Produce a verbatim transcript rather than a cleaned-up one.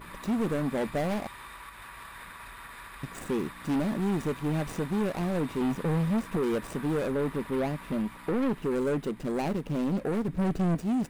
Juvederm vulpera X C. Do not use if you have severe allergies or a history of severe allergic reactions, or if you're allergic to lidocaine or the proteins used